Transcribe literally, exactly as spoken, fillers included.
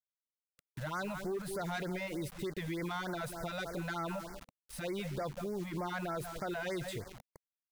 रांगपुर शहर में स्थित विमान स्थलक नाम शहीद दप्पू विमान स्थल अछि।